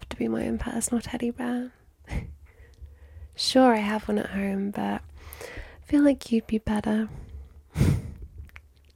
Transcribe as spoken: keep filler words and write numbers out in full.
to be my own personal teddy bear. Sure, I have one at home, but I feel like you'd be better.